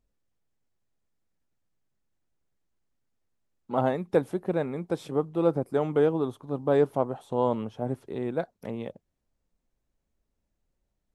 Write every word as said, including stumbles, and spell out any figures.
ما هي انت الفكرة ان انت الشباب دولت هتلاقيهم بياخدوا السكوتر بقى يرفع بيه حصان مش عارف ايه، لا هي